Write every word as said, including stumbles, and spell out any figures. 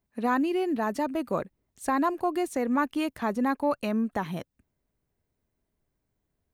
ᱨᱟᱹᱱᱤ ᱨᱮᱱ ᱨᱟᱡᱟ ᱵᱮᱜᱚᱨ ᱥᱟᱱᱟᱢ ᱠᱚᱜᱮ ᱥᱮᱨᱢᱟᱠᱤᱭᱟᱹ ᱠᱷᱟᱡᱱᱟ ᱠᱚ ᱮᱢ ᱛᱟᱦᱮᱸᱫ ᱾